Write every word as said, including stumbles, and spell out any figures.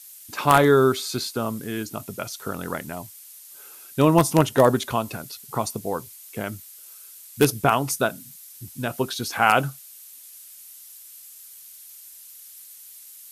entire system is not the best currently right now. No one wants too much garbage content across the board. Okay. This bounce that Netflix just had,